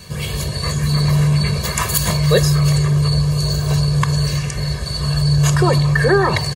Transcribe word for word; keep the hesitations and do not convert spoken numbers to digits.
What? Good girl.